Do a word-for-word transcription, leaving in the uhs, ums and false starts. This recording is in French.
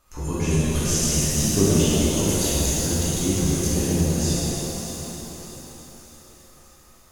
pour objet de préciser la typologie des professionnels impliqués dans l'expérimentation.